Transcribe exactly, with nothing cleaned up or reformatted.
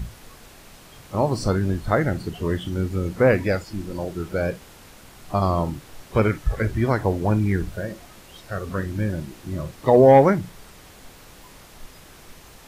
And all of a sudden, his tight end situation isn't as bad. Yes, he's an older vet, um, but it, it'd be like a one-year thing. Just kind of bring him in and, you know, go all in.